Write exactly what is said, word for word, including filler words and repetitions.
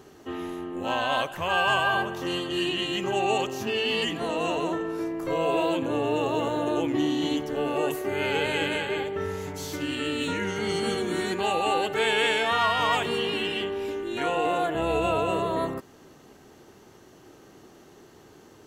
若き命のこの身とせ死ゆの出会いよろ